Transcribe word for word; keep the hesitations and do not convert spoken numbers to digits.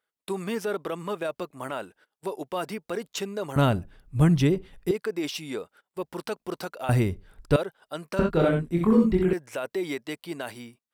तुम्ही जर ब्रह्मव्यापक म्हणाल व उपाधी परिच्छिन्न म्हणाल म्हणजे एकदेशीय व पृथक पृथक आहे, तर अंतःकरण इकडून तिकडे जाते येते की नाही?